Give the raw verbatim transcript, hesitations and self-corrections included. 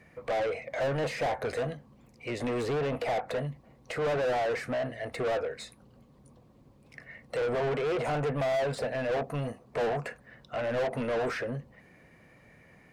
by Ernest Shackleton, his New Zealand captain, two other Irishmen, and two others. They rowed eight hundred miles in an open boat on an open ocean